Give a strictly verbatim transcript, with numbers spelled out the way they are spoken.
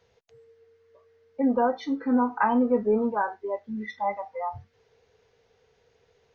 Im Deutschen können auch einige wenige Adverbien gesteigert werden.